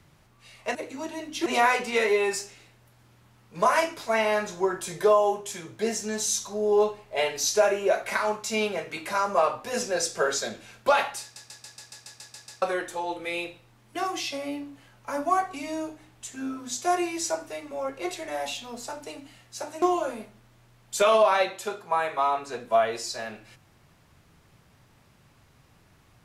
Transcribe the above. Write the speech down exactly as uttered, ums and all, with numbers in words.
and that you would enjoy. The idea is, my plans were to go to business school and study accounting and become a business person. But my mother told me, no, Shane, I want you to study something more international, something, something boy. So I took my mom's advice and